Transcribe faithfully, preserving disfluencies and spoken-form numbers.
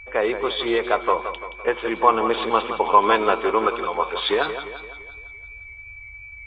είκοσι τοις εκατό. Έτσι λοιπόν εμείς είμαστε υποχρεωμένοι να τηρούμε την νομοθεσία